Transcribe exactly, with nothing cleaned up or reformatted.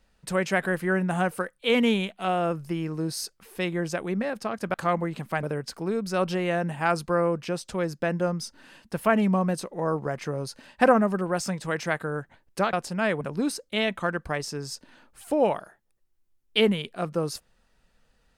Toy Tracker, if you're in the hunt for any of the loose figures that we may have talked about, where you can find whether it's Gloobs, L J N, Hasbro, Just Toys, Bendums, Defining Moments, or Retros, head on over to Wrestling Toy Tracker dot com tonight with the loose and carded prices for any of those.